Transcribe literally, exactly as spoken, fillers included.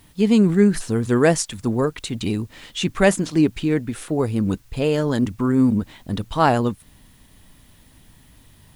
Giving Reuther the rest of the work to do, she presently appeared before him with pail and broom and a pile of